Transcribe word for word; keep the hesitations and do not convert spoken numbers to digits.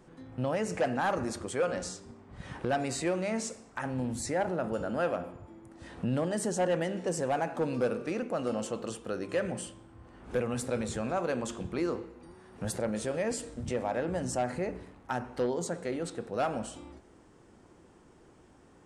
no es ganar discusiones. La misión es anunciar la buena nueva. No necesariamente se van a convertir cuando nosotros prediquemos, pero nuestra misión la habremos cumplido. Nuestra misión es llevar el mensaje a todos aquellos que podamos.